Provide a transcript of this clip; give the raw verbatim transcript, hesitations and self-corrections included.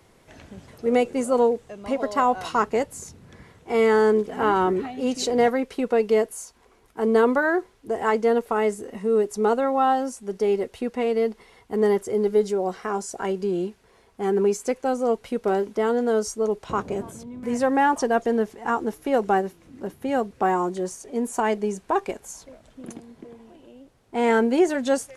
We make these little paper towel pockets, and um, each and every pupa gets a number that identifies who its mother was, the date it pupated, and then its individual house I D. And then we stick those little pupa down in those little pockets. These are mounted up in the out in the field by the, the field biologists inside these buckets. And these are just